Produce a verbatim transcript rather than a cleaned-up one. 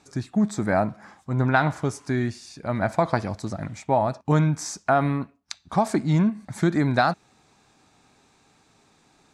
sich gut zu werden und um langfristig ähm, erfolgreich auch zu sein im Sport. Und ähm, Koffein führt eben dazu,